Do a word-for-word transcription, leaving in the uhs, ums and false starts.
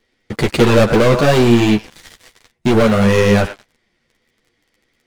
que quiere la pelota y, y bueno, eh,